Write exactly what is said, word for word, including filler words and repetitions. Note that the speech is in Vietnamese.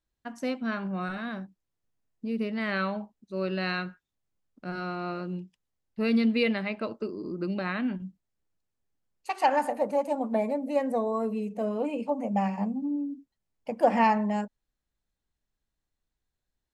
sắp xếp hàng hóa như thế nào, rồi là ờ, thuê nhân viên là hay cậu tự đứng bán? Chắc chắn là sẽ phải thuê thêm một bé nhân viên rồi, vì tớ thì không thể bán cái cửa hàng